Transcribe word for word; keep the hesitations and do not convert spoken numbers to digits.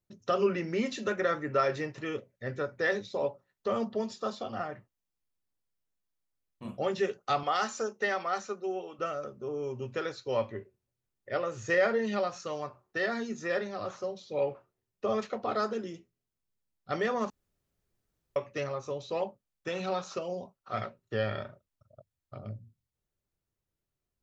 está no limite da gravidade entre, entre a Terra e o Sol. Então é um ponto estacionário. Hum. Onde a massa tem a massa do, da, do, do telescópio. Ela zera em relação à Terra e zera em relação ao Sol. Então ela fica parada ali. A mesma que tem relação ao Sol tem relação a, que é a,